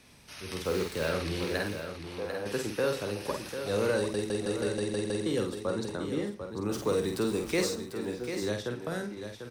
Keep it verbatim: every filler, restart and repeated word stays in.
Los usuarios quedaron bien grandes, entonces sin pedo salen cuatro. Y ahora y a los panes también, unos cuadritos de queso, tienes que tirar al pan.